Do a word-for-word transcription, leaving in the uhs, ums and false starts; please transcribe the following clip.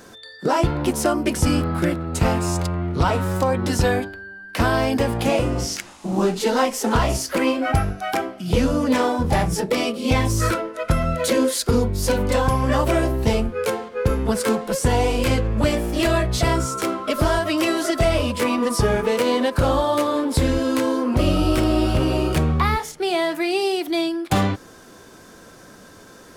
Like it's some big secret test, life or dessert kind of case. Would you like some ice cream? You know that's a big yes. Two scoops of don't overthink. One scoop or say it with your chest. If loving you's a daydream, then serve it in a cone to me. Ask me every evening.